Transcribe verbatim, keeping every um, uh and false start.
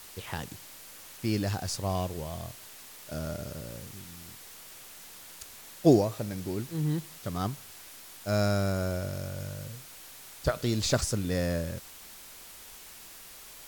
لحالي، في لها أسرار و قوة خلنا نقول. تمام. أه تعطي الشخص اللي